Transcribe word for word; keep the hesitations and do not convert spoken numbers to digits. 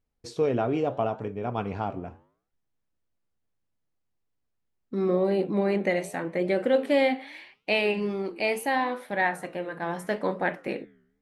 resto de la vida para aprender a manejarla. Muy, muy interesante. Yo creo que en esa frase que me acabas de compartir,